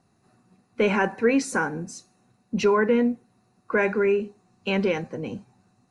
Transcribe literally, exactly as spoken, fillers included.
They had three sons: Jordan, Gregory, and Anthony.